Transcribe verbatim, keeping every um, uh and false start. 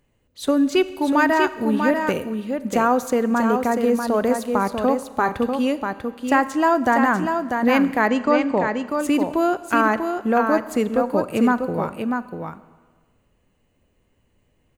ᱥᱚᱧᱡᱤᱵ ᱠᱩᱢᱟᱨᱟᱜ ᱩᱭᱦᱟᱹᱨᱛᱮ ᱡᱟᱣ ᱥᱮᱨᱢᱟ ᱞᱮᱠᱟᱜᱮ ᱥᱚᱨᱮᱥ ᱯᱟᱴᱷᱚᱠ ᱯᱟᱴᱷᱚᱠᱤᱭᱟᱹ ᱪᱟᱪᱞᱟᱣ ᱫᱟᱱᱟᱝ ᱨᱮᱱ ᱠᱟᱹᱨᱤᱜᱚᱞ ᱠᱚ ᱥᱤᱨᱯᱟᱹ ᱟᱨ ᱞᱚᱜᱚᱫ ᱥᱤᱨᱯᱟᱹ ᱠᱚ ᱮᱢᱟ ᱠᱚᱣᱟ ᱾